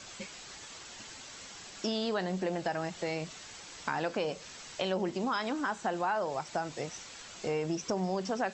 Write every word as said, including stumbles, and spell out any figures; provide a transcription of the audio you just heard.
Y bueno, implementaron este algo que en los últimos años ha salvado bastantes. He visto muchos